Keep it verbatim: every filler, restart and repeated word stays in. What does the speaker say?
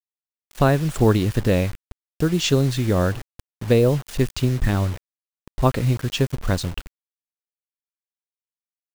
five and forty if a day, thirty shillings a yard, veil fifteen pound, pocket handkerchief a present.